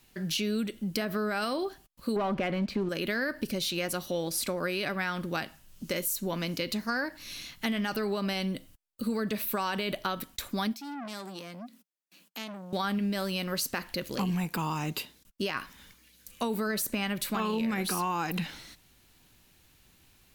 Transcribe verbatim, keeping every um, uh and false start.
Jude Devereaux, who I'll get into later because she has a whole story around what this woman did to her, and another woman who were defrauded of twenty million and one million respectively. Oh my God. Yeah. Over a span of twenty oh years. Oh my God.